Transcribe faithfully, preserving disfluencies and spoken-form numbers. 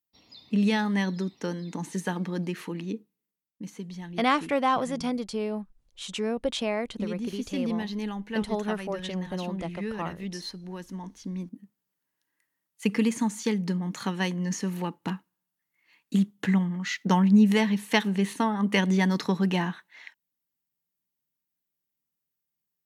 Il y a un air d'automne dans ces arbres défoliés, mais c'est bien l'été. And after that was attended to, she drew up a chair to the rickety table and told her fortune with an old deck of cards. C'est que l'essentiel de mon travail ne se voit pas. Il plonge dans l'univers effervescent interdit à notre regard.